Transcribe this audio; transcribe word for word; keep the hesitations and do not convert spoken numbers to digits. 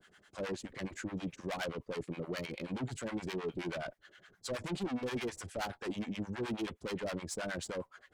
players who can truly drive a play from the wing, and Lucas Raymond is able to do that. So I think he mitigates the fact that you, you really need a play-driving center. So